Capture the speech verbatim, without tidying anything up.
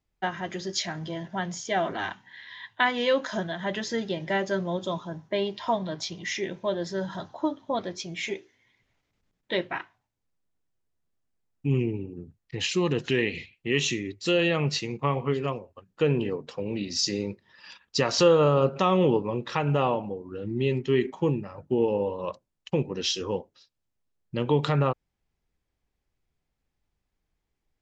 那他就是强颜欢笑啦。啊，也有可能他就是掩盖着某种很悲痛的情绪，或者是很困惑的情绪，对吧？嗯，你说的对，也许这样情况会让我们更有同理心。假设当我们看到某人面对困难或痛苦的时候，能够看到